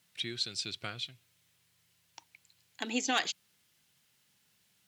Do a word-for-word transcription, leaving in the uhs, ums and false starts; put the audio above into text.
to you since his passing? Um, he's not